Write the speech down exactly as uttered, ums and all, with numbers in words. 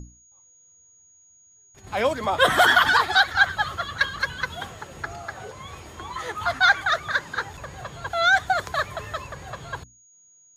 哎呦我的妈！